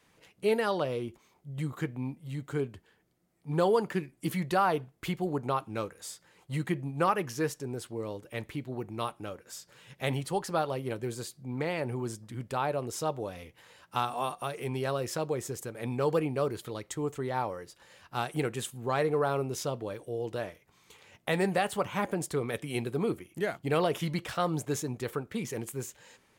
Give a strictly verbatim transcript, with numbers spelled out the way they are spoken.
In L A, you could, you could, no one could, if you died, people would not notice. You could not exist in this world and people would not notice. And he talks about, like, you know, there's this man who was, who died on the subway, uh, uh, in the L A subway system, and nobody noticed for like two or three hours, uh, you know, just riding around in the subway all day. And then that's what happens to him at the end of the movie. Yeah. You know, like he becomes this indifferent piece. And it's this